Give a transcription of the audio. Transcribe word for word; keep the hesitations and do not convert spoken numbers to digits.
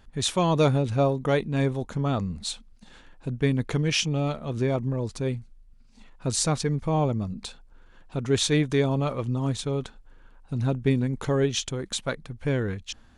His father had held great naval commands, had been a commissioner of the Admiralty, had sat in Parliament, had received the honour of knighthood, and had been encouraged to expect a peerage.